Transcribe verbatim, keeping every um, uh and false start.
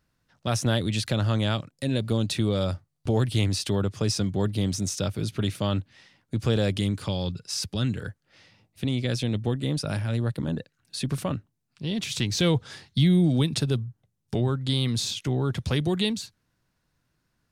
Last night, we just kind of hung out. Ended up going to a board game store to play some board games and stuff. It was pretty fun. We played a game called Splendor. If any of you guys are into board games, I highly recommend it. Super fun. Interesting. So you went to the board game store to play board games?